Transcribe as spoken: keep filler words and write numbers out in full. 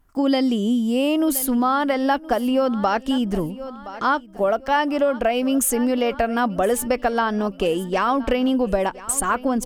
ಸ್ಕೂಲಲ್ಲಿ ಏನೂ ಸುಮಾರೆಲ್ಲ ಕಲಿಯೋದ್ ಬಾಕಿ ಇದ್ರೂ ಆ ಕೊಳಕಾಗಿರೋ ಡ್ರೈವಿಂಗ್ ಸಿಮ್ಯುಲೇಟರ್‌ನ ಬಳಸ್ಬೇಕಲ್ಲ ಅನ್ನೋಕೆ ಯಾವ್ ಟ್ರೈನಿಂಗೂ ಬೇಡ, ಸಾಕು ಅನ್ಸ್‌ಬಿಡುತ್ತೆ.